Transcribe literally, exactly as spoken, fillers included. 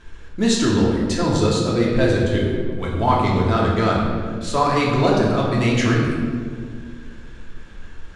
Mister Lloyd tells us of a peasant who, when walking without a gun, saw a glutton up in a tree.